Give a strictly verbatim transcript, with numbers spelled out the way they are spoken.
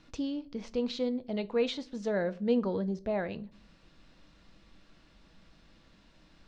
Tea, distinction, and a gracious reserve mingle in his bearing.